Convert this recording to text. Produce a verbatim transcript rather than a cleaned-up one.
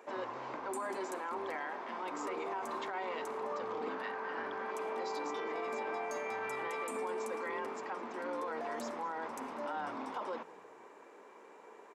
The, the word isn't out there, and like I say, you have to try it to believe it, and it's just amazing. And I think once the grants come through, or there's more um, public